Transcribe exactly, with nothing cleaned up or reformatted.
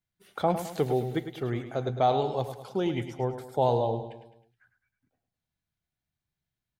Comfortable victory at the Battle of Cladyford followed.